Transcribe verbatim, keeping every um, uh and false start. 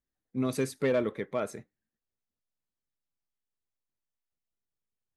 no se espera lo que pase.